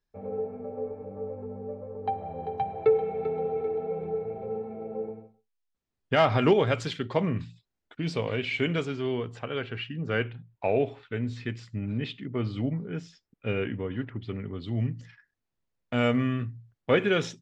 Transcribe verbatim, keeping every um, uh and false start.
Ja, hallo, herzlich willkommen. Grüße euch. Schön, dass ihr so zahlreich erschienen seid, auch wenn es jetzt nicht über Zoom ist, äh, über YouTube, sondern über Zoom. Ähm, heute das